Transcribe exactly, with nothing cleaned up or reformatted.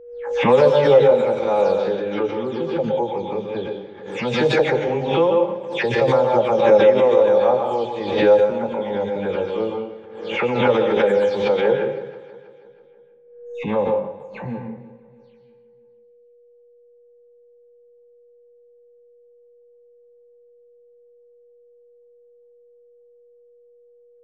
No las ciudades alejadas, los luces tampoco, entonces no sé hasta qué punto pesa más la parte de arriba o la de abajo, si se hace una combinación de las dos. Eso nunca lo llegaremos a saber. No.